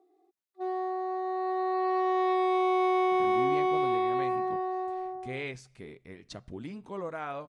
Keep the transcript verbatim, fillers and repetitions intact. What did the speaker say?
Entendí bien cuando llegué a México, que es que el chapulín colorado